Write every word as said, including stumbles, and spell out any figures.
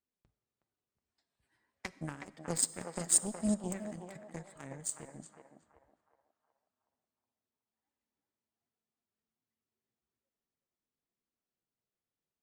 At night, they stripped their sleeping gear and kept their fires hidden.